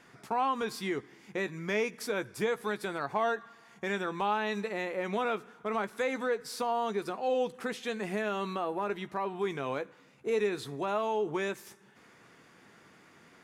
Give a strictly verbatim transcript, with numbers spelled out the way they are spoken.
I promise you, it makes a difference in their heart and in their mind. And one of, one of my favorite songs is an old Christian hymn. A lot of you probably know it. It is well with